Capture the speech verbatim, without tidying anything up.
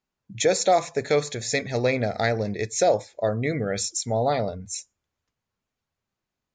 Just off the coast of Saint Helena Island itself are numerous small islands.